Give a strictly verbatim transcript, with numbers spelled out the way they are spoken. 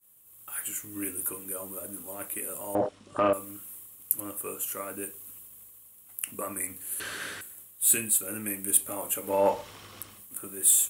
I just really couldn't get on with it. I didn't like it at all um, when I first tried it. But I mean, since then, I mean, this pouch I bought for this